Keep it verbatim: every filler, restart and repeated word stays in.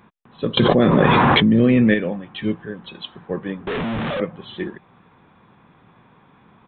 Subsequently, Chameleon made only two appearances before being written out of the series.